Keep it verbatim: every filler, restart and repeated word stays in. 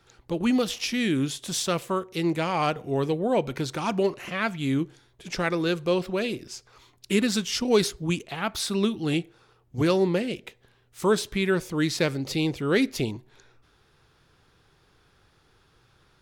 But we must choose to suffer in God or the world, because God won't have you to try to live both ways. It is a choice we absolutely will make. First Peter three seventeen through eighteen.